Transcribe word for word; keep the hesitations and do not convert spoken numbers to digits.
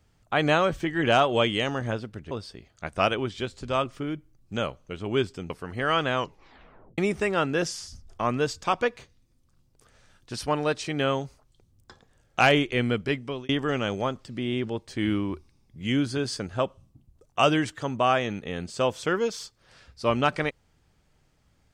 I now have figured out why Yammer has a particular policy. I thought it was just to dog food. No, there's a wisdom. So from here on out, anything on this on this topic, just want to let you know, I am a big believer and I want to be able to use this and help others come by and, and self-service. So I'm not going to